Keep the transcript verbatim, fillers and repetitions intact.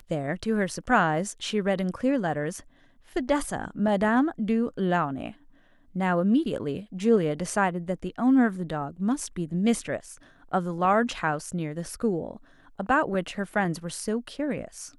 There, to her surprise, she read in clear letters, Fidessa, Madame du Launay. Now immediately, Julia decided that the owner of the dog must be the mistress of the large house near the school, about which her friends were so curious.